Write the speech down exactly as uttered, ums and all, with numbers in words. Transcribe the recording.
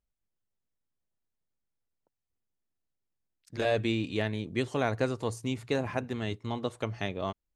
لا بي يعني بيدخل على كذا تصنيف كده لحد ما يتنضف كام حاجة اه.